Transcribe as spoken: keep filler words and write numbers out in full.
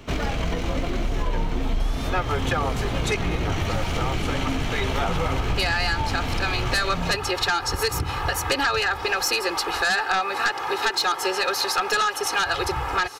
Number of chances, particularly in that first half, so you must be that as well. Yeah, I am chuffed. I mean, there were plenty of chances. It's, that's been how we have been all season, to be fair. Um, we've had we've had chances. It was just, I'm delighted tonight that we did manage.